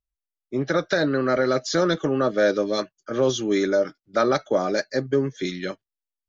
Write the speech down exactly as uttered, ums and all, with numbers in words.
Intrattenne una relazione con una vedova, Rose Wheeler, dalla quale ebbe un figlio.